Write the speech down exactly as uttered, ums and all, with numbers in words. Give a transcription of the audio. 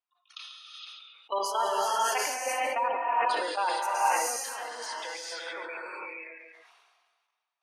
Bolzano's second battle was revised several times during their career.